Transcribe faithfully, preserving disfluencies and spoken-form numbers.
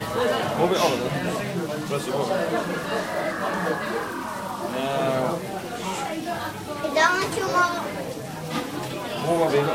Mówię o, proszę mówię. Eee...